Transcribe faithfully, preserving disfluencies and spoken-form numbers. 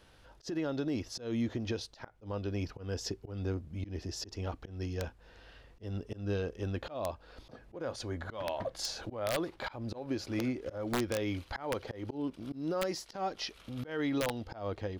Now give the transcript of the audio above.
sitting underneath, so you can just tap them underneath when they're sit, when the unit is sitting up in the uh, in in the in the car. What else have we got? Well, it comes obviously uh, with a power cable. Nice touch, very long power cable.